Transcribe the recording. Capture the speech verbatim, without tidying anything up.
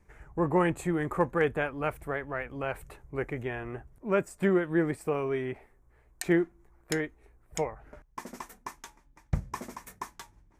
we're going to incorporate that left, right, right, left lick again. Let's do it really slowly. Two, three, four.